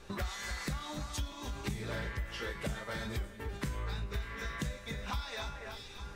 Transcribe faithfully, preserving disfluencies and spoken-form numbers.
Electric Avenue.